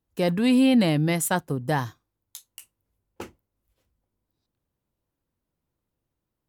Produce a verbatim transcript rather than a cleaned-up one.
Kedu ihe ị na-eme Satọde a?